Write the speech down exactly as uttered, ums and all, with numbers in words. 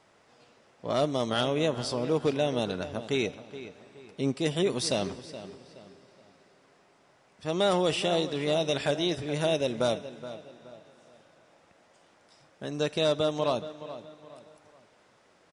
وأما معاوية فصعلوك لا مال له حقير انكحي أسامة. فما هو الشاهد في هذا الحديث في هذا الباب عندك يا أبا مراد؟